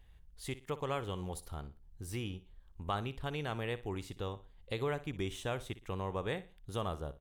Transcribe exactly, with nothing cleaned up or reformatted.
চিত্ৰকলাৰ জন্মস্থান, যি বাণী থানী নামেৰে পৰিচিত এগৰাকী বেশ্যাৰ চিত্ৰণৰ বাবে জনাজাত।